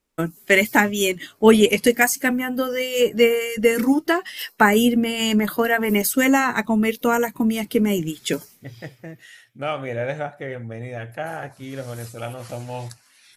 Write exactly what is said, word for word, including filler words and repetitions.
Pero está bien. Oye, estoy casi cambiando de, de, de ruta para irme mejor a Venezuela a comer todas las comidas que me has dicho. No, mira, eres más que bienvenida acá. Aquí los venezolanos somos